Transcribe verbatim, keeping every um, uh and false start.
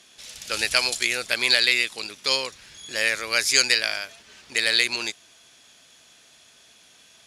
donde estamos pidiendo también la ley del conductor, la derogación de la, de la ley municipal.